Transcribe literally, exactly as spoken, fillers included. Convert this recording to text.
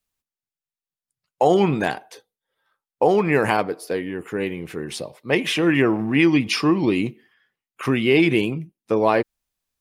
Own that. Own your habits that you're creating for yourself. Make sure you're really, truly creating the life